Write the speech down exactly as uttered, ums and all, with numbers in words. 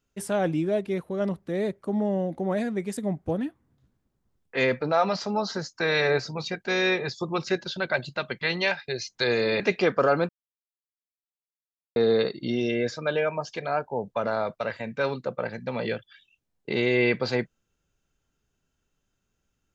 esa liga que juegan ustedes, ¿cómo, cómo es? ¿De qué se compone? Eh, pues nada más somos, este, somos siete, es fútbol siete, es una canchita pequeña, este, de que pues, realmente, y es una liga más que nada como para, para gente adulta, para gente mayor. Eh, pues ahí